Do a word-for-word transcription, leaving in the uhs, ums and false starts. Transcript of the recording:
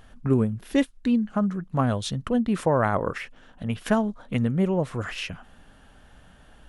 blew him fifteen hundred miles in twenty-four hours, and he fell in the middle of Russia.